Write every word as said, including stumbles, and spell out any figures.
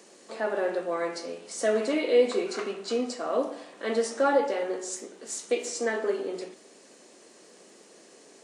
covered under warranty. So we do urge you to be gentle and just guide it down and fit snugly into